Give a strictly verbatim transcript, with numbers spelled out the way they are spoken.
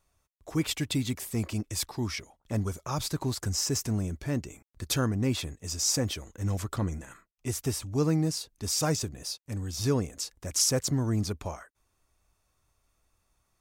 Quick strategic thinking is crucial, and with obstacles consistently impending, determination is essential in overcoming them. It's this willingness, decisiveness, and resilience that sets Marines apart.